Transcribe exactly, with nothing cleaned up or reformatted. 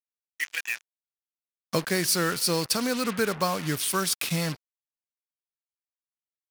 with him. Okay, sir. So tell me a little bit about your first camp